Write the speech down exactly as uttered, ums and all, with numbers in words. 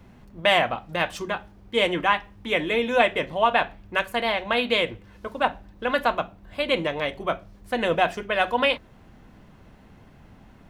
แบบอะแบบชุดอะเปลี่ยนอยู่ได้เปลี่ยนเรื่อยๆเปลี่ยนเพราะว่าแบบนักแสดงไม่เด่นแล้วก็แบบแล้วมันจะแบบให้เด่นยังไงกูแบบเสนอแบบชุดไปแล้วก็ไม่